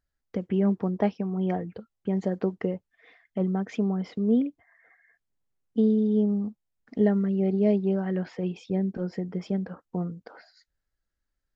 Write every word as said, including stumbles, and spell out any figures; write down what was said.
te pide un puntaje muy alto. Piensa tú que el máximo es mil y la mayoría llega a los seiscientos, setecientos puntos.